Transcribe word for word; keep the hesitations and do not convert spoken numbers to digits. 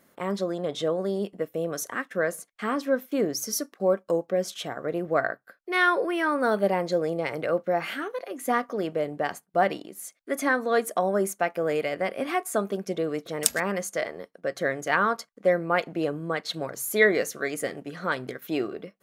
Angelina Jolie, the famous actress, has refused to support Oprah's charity work. Now, we all know that Angelina and Oprah haven't exactly been best buddies. The tabloids always speculated that it had something to do with Jennifer Aniston, but turns out there might be a much more serious reason behind their feud.